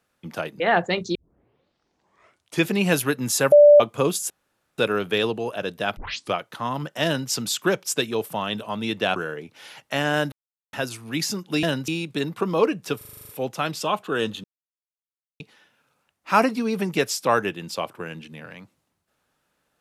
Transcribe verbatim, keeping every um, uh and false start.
Titan. Yeah, thank you. Tiffany has written several blog posts that are available at adapt dot com and some scripts that you'll find on the Adapt-rary, and has recently been promoted to full-time software engineer. How did you even get started in software engineering?